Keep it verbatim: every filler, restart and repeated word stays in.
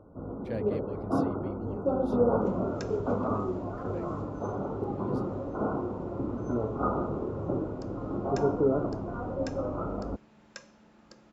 Chad Gable, you can see being one of those, you know, critic. Awesome.